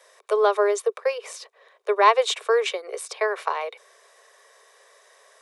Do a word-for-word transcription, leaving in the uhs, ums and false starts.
The lover is the priest. The ravaged virgin is terrified.